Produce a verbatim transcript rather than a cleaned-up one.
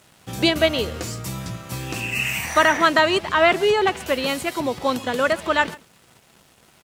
Bienvenidos. Para Juan David, haber vivido la experiencia como contralor escolar